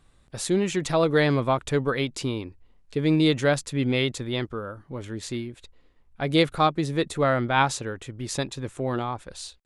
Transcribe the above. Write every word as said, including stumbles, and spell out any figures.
As soon as your telegram of October eighteenth, giving the address to be made to the Emperor, was received, I gave copies of it to our ambassador to be sent to the Foreign Office.